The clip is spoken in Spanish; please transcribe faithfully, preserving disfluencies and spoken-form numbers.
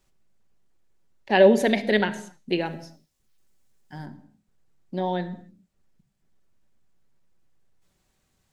Claro, un semestre más, digamos. Ah, no, en-